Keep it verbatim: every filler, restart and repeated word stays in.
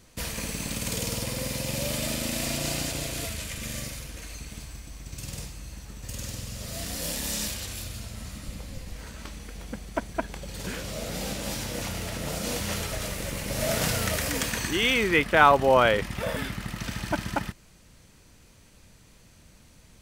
Easy, cowboy.